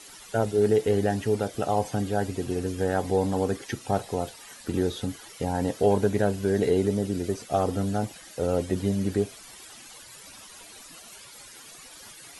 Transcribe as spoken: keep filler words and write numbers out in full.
Daha böyle eğlence odaklı Alsancak'a gidebiliriz veya Bornova'da küçük park var biliyorsun. Yani orada biraz böyle eğlenebiliriz. Ardından e, dediğim gibi